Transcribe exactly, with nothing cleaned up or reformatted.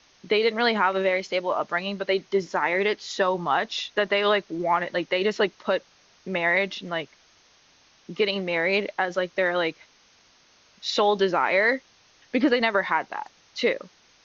they didn't really have a very stable upbringing, but they desired it so much that they like wanted, like they just like put marriage and like getting married as like their like sole desire because they never had that too.